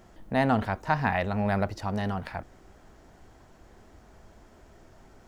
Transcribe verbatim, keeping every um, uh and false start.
แน่นอนครับถ้าหายโรงแรมรับผิดชอบแน่นอนครับ